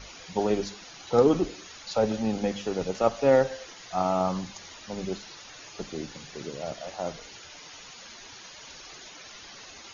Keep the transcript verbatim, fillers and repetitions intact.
the latest code, so I just need to make sure that it's up there. Um, let me just quickly configure that. I have